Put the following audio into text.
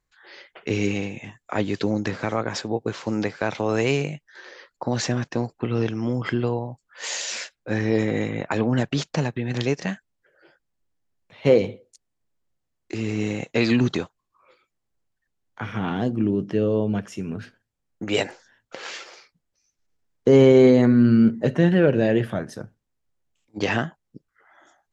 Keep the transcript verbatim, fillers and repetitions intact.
Eh, ah, yo tuve un desgarro acá hace poco y fue un desgarro de, ¿cómo se llama este músculo del muslo? Eh, ¿alguna pista, la primera letra? G. Eh, el glúteo. Ajá, glúteo maximus. Bien. Em, este es de verdadero y falso. ¿Ya?